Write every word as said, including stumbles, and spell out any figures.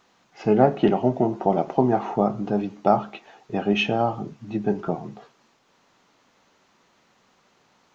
C'est là qu'il rencontre pour la première fois David Park et Richard Diebenkorn.